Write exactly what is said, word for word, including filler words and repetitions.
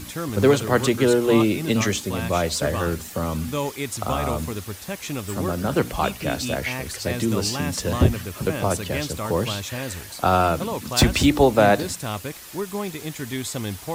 But there was particularly interesting advice I heard from um, from another podcast, actually, because I do listen to other podcasts, of course, uh, to people that